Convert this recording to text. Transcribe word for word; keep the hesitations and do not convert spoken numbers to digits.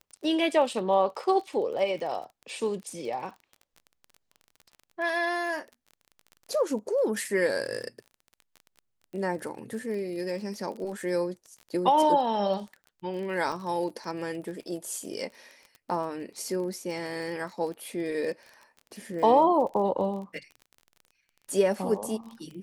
应该叫什么科普类的书籍啊？它就是故事那种，就是有点像小故事，有有几个哦，嗯，然后他们就是一起，嗯，修仙，然后去就是哦哦哦劫富济哦，贫，